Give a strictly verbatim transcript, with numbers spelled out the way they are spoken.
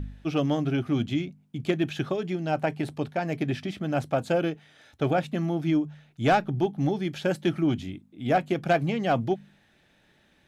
dużo mądrych ludzi i kiedy przychodził na takie spotkania, kiedy szliśmy na spacery, to właśnie mówił, jak Bóg mówi przez tych ludzi, jakie pragnienia Bóg